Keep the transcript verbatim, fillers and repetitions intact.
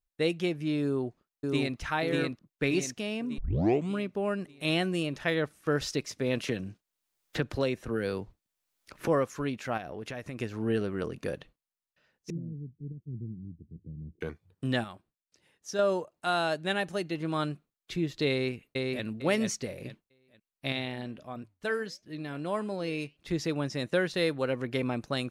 they give you the entire the, base the, game, the, Realm Reborn, the, and the entire first expansion to play through for a free trial, which I think is really, really good. No. So uh, then I played Digimon Tuesday and Wednesday. And on Thursday, now normally Tuesday, Wednesday, and Thursday, whatever game I'm playing